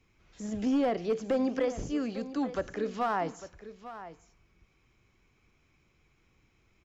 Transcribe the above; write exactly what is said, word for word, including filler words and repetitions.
Сбер, я тебя не просил YouTube открывать.